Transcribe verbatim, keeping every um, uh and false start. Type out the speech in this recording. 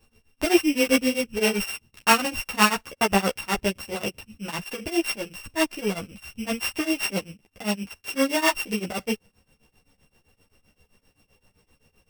Some of you viewers will honest talk about topics like masturbation, speculum, menstruation, and curiosity about the